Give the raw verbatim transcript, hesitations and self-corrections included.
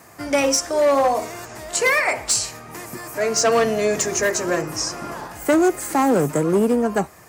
Sunday school. Church. Bring someone new to church events. Philip followed the leading of the